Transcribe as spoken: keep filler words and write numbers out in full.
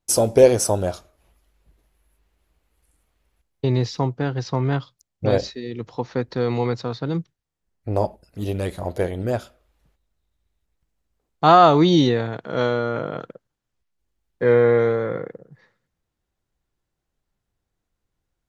Sans père et sans mère. Il est né sans père et sans mère. Bah, Ouais. c'est le prophète euh, Mohammed sallallahu alayhi wa sallam. Non, il est né avec un père et une mère. Ah oui, euh, euh, euh,